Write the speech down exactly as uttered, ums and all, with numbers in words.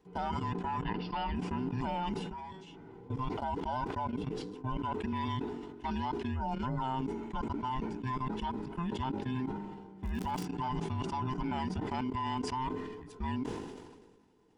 It's been